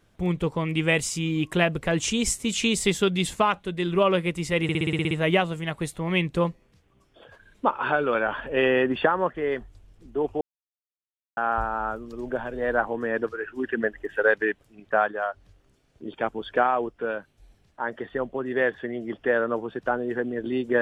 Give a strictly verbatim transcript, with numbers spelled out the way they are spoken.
appunto con diversi club calcistici. Sei soddisfatto del ruolo che ti sei ritagliato fino a questo momento? Ma allora, eh, diciamo che dopo una lunga carriera come head of recruitment, che sarebbe in Italia il capo scout, anche se è un po' diverso in Inghilterra, dopo sette anni di Premier League